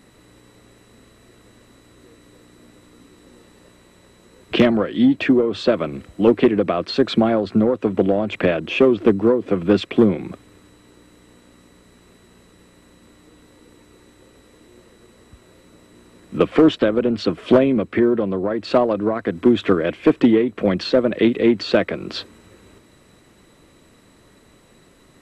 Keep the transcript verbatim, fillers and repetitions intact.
Camera E two oh seven, located about six miles north of the launch pad, shows the growth of this plume. The first evidence of flame appeared on the right solid rocket booster at fifty-eight point seven eight eight seconds.